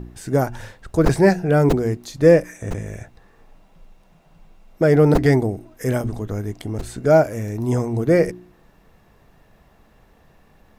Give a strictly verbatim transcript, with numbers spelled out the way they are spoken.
ですが、ここですね、ラングエッジで、えーまあ、いろんな言語を選ぶことができますが、えー、日本語で